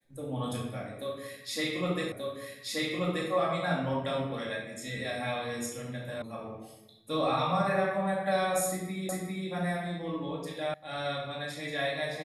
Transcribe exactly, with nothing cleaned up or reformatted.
তো মনোযোগকারী। তো সেইগুলো দেখে তো সেইগুলো দেখেও আমি না নোট ডাউন করে রাখি যে হ্যাঁ, ওই রেস্টুরেন্টটাতে খাবো। তো আমার এরকম একটা স্মৃতি স্মৃতি মানে আমি বলব যেটা আ মানে সেই জায়গায়